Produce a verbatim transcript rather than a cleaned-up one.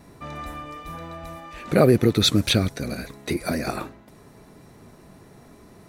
Právě proto jsme přátelé, ty a já.